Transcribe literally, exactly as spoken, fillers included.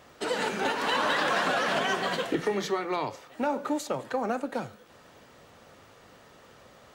You promise you won't laugh? No, of course not. Go on, have a go.